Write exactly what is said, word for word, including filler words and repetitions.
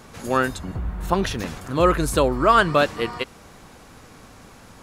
weren't functioning. The motor can still run, but it, it